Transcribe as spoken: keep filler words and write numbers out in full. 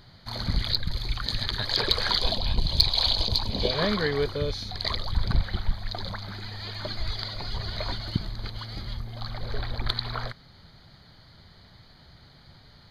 He got angry with us.